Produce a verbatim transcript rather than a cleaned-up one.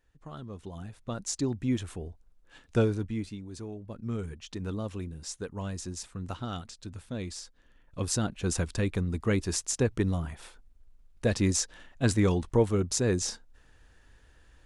prime of life, but still beautiful, though the beauty was all but merged in the loveliness that rises from the heart to the face of such as have taken the greatest step in life. That is, as the old proverb says,